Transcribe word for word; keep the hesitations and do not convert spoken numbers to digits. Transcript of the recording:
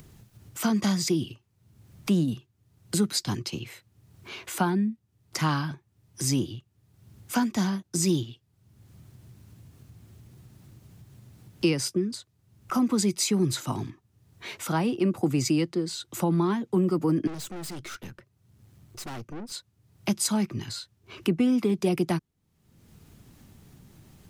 Fantasie. Die. Substantiv. Fan-ta-sie. Fantasie. Erstens Kompositionsform. Frei improvisiertes, formal ungebundenes Musikstück. Zweitens Erzeugnis. Gebilde der Gedanken.